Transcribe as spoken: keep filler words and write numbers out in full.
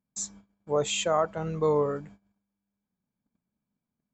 was shot on board.